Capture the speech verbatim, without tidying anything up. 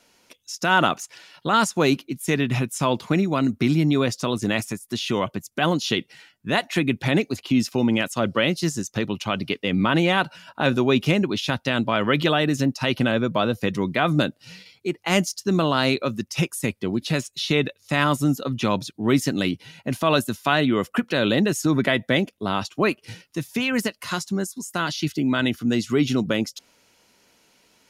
Startups. Last week, it said it had sold twenty-one billion U S dollars in assets to shore up its balance sheet. That triggered panic with queues forming outside branches as people tried to get their money out. Over the weekend, it was shut down by regulators and taken over by the federal government. It adds to the melee of the tech sector, which has shed thousands of jobs recently, and follows the failure of crypto lender Silvergate Bank last week. The fear is that customers will start shifting money from these regional banks to